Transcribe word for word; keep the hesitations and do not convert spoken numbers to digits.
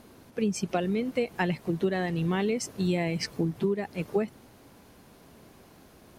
Principalmente a la escultura de animales y a escultura ecuestre.